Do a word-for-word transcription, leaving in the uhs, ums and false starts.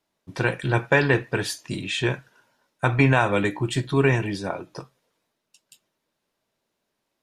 Inoltre la pelle Prestige abbinava le cuciture in risalto.